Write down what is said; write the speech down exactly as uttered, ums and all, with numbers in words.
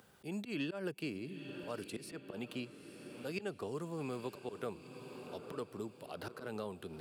ఇంటి ఇల్లాళ్ళకి వారు చేసే పనికి తగిన గౌరవం ఇవ్వకపోవటం అప్పుడప్పుడు బాధాకరంగా ఉంటుంది.